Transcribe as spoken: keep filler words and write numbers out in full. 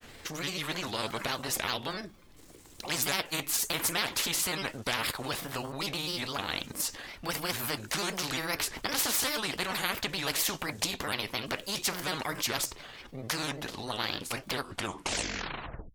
really, really love about this album is that it's it's Matt Thiessen back with the witty lines, with with the good lyrics. Not necessarily, they don't have to be like super deep or anything, but each of them are just good lines. Like they're they're